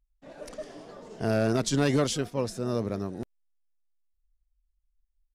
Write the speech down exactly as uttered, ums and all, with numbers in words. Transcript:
E, znaczy najgorszy w Polsce, no dobra, no.